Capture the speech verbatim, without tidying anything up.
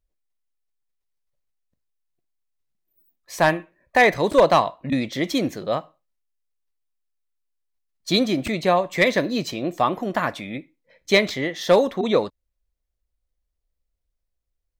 三、带头做到履职尽责。紧紧聚焦全省疫情防控大局，坚持守土有